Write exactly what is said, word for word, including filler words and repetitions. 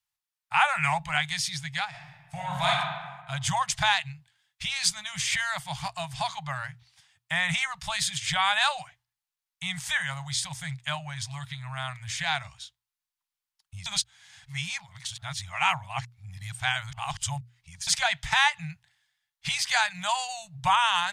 I don't know, but I guess he's the guy. Former Viking. Uh, George Patton, he is the new sheriff of, of Huckleberry, and he replaces John Elway. In theory, although we still think Elway's lurking around in the shadows. He's this guy Patton, he's got no bond